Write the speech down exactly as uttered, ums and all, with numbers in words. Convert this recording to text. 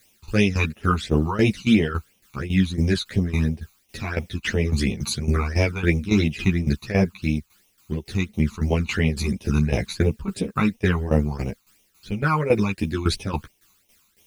playhead cursor right here by using this command, tab to transients. And when I have that engaged, hitting the tab key will take me from one transient to the next. And it puts it right there where I want it. So now what I'd like to do is tell